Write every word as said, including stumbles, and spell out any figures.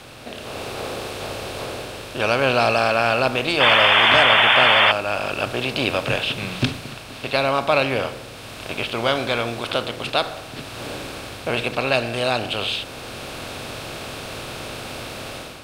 La, la, la, la, l'aperitivo, la, che paga la, la, l'aperitiva presso. Mm. Perché eravamo a parar allò, perché ci trobem que era un costat a costat, però és que parlem de danses